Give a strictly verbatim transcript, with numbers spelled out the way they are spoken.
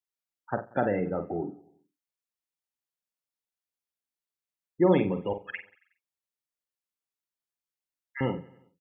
カツカレーがごい。よんいもどっぷり。うん。